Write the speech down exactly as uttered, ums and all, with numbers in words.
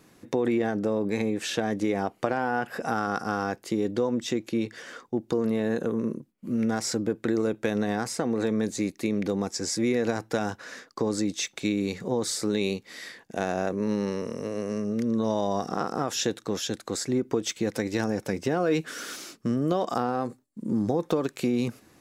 poriadok, hej, všade a prach a, a tie domčeky úplne na sebe prilepené a samozrejme medzi tým domáce zvieratá, kozičky, osly, um, no a, a všetko, všetko, sliepočky a tak ďalej a tak ďalej. No a motorky